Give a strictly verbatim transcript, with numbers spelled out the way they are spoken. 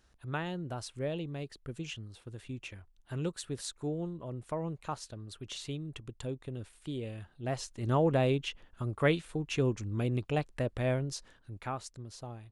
A man thus rarely makes provisions for the future, and looks with scorn on foreign customs which seem to betoken a fear lest in old age ungrateful children may neglect their parents and cast them aside.